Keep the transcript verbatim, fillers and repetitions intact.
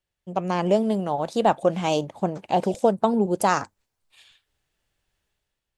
ตำนานเรื่องหนึ่งเนาะที่แบบคนไทยคนเอ่อทุกคนต้องรู้จัก